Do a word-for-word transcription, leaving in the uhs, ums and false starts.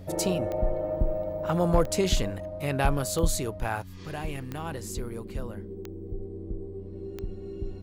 fifteen. I'm a mortician and I'm a sociopath, but I am not a serial killer.